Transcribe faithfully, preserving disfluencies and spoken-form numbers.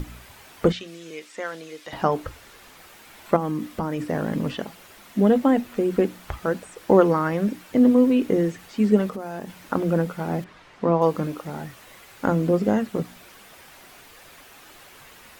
but she needed, Sarah needed the help from Bonnie, Sarah, and Rochelle. One of my favorite parts or lines in the movie is, she's gonna cry, I'm gonna cry, we're all gonna cry. Um, those guys were